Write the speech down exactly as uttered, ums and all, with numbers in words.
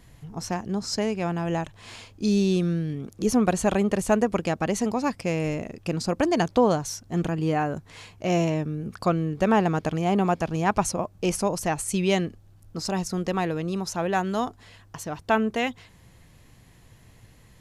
O sea, no sé de qué van a hablar. Y, y eso me parece re interesante porque aparecen cosas que, que nos sorprenden a todas, en realidad. Eh, con el tema de la maternidad y no maternidad pasó eso. O sea, si bien nosotras es un tema que lo venimos hablando hace bastante,